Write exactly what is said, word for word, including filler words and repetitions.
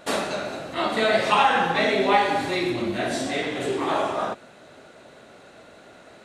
I'll tell you, hotter than Betty White in Cleveland. That's it.